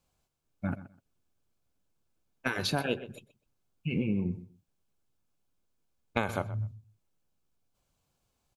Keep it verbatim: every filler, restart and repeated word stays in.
อ่าอ่าใช่อืมอืมอ่าครับ